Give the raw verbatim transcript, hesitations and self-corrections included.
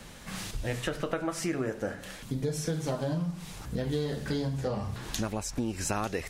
A jak často tak masírujete? I deset za den. Jak je klientela? Na vlastních zádech